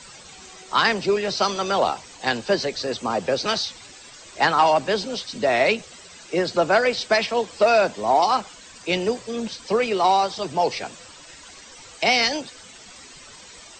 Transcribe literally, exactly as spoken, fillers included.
I'm Julius Sumner Miller, and physics is my business. And our business today is the very special third law in Newton's three laws of motion. And